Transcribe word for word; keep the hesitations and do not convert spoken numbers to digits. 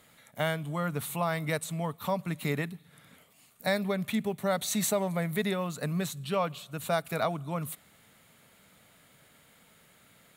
and where the flying gets more complicated, and when people perhaps see some of my videos and misjudge the fact that I would go and